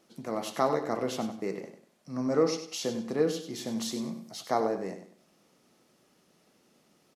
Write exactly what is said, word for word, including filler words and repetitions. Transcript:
de l'escala carrer Sant Pere, números cent tres i cent cinc, escala D.